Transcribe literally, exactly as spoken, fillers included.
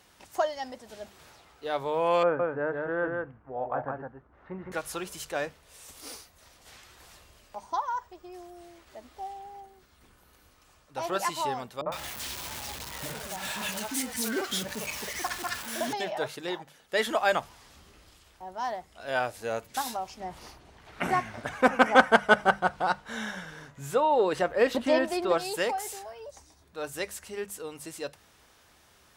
Voll in der Mitte drin. Jawohl, sehr schön. Boah, Alter, das finde ich gerade so richtig geil. Oho, da freut sich jemand, wa? Nehmt euch Leben. Da ist nur einer. Ja, warte. Ja, ja. Machen wir auch schnell. So, ich habe elf Kills, du hast sechs. Du hast sechs Kills und Sissi hat